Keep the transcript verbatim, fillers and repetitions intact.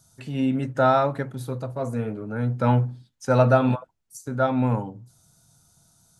que imitar o que a pessoa está fazendo, né? Então, se ela dá a mão, você dá a mão.